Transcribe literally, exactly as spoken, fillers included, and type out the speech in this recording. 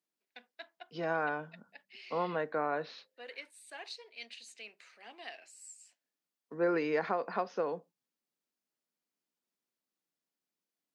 Yeah. Oh my gosh. But it's such an interesting premise. Really? How how so?